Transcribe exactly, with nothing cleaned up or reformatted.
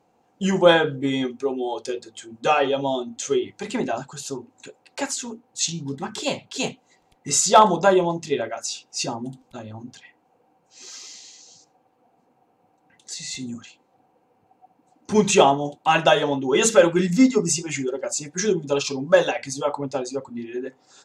You have been promoted to Diamond tre. Perché mi dà questo... Cazzo... Sigurd, ma chi è? Chi è? E siamo Diamond tre, ragazzi. Siamo Diamond tre. Sì, signori. Puntiamo al Diamond due. Io spero che il video vi sia piaciuto, ragazzi. Se vi è piaciuto vi lasciate un bel like, se vi va a commentare, se vi va a condividere.